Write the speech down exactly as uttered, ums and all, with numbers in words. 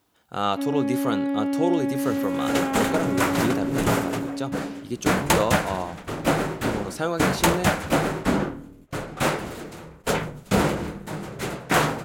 아, totally different, 아, totally different from us. 그거랑 되게 다른 얘기라는 거 있죠? 이게 조금 더 어, 뭐, 사용하기가 쉽네요.